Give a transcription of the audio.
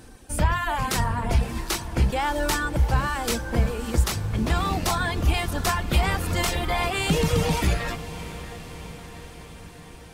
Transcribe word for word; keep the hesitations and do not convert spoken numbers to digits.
Gather around the fireplace, and no one cares about yesterday.